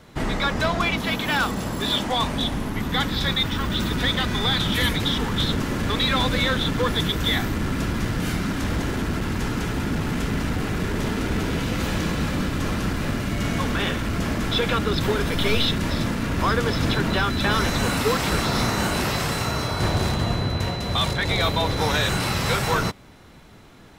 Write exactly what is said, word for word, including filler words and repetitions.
We've got no way to take it out. This is Wallace. We've got to send in troops to take out the last jamming source. They'll need all the air support they can get. Oh man, check out those fortifications. Artemis has turned downtown into a fortress. I'm picking up multiple heads. Good work.